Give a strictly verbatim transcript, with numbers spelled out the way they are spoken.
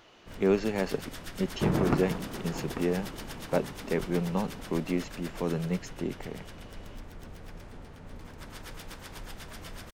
It also has eighteen projects in Serbia, but that will not produce before the next decade.